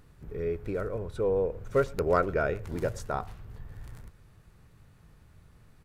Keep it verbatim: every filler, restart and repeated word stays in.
a T R O. So first, the one guy, we got stopped.